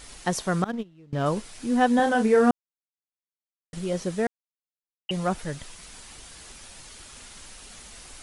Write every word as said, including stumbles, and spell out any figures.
As for money, you know, you have none of your own. He is a very Rufford.